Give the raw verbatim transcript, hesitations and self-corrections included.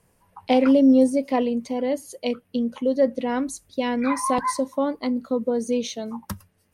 Early musical interests included drums, piano, saxophone, and composition.